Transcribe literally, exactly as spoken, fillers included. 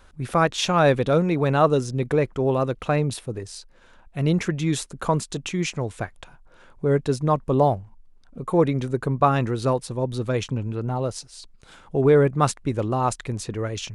We fight shy of it only when others neglect all other claims for this, and introduce the constitutional factor, where it does not belong, according to the combined results of observation and analysis, or where it must be the last consideration.